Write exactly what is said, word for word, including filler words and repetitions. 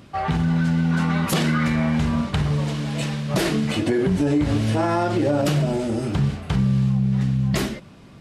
Keep everything on time, yeah.